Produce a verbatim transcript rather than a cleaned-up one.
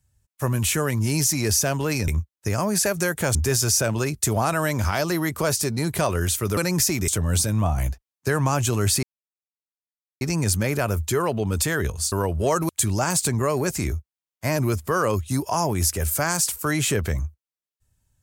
From ensuring easy assembly, they always have their custom disassembly, to honoring highly requested new colors for the winning seating customers in mind. Their modular seating is made out of durable materials, a reward to last and grow with you. And with Burrow, you always get fast, free shipping.